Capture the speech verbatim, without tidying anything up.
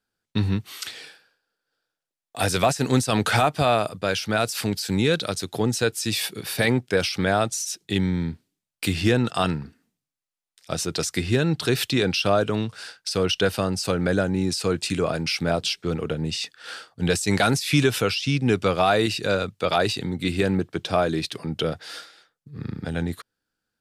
Mhm. Also was in unserem Körper bei Schmerz funktioniert, also grundsätzlich fängt der Schmerz im Gehirn an. Also das Gehirn trifft die Entscheidung, soll Stefan, soll Melanie, soll Thilo einen Schmerz spüren oder nicht. Und das sind ganz viele verschiedene Bereich, äh, Bereiche im Gehirn mit beteiligt. Und äh, Melanie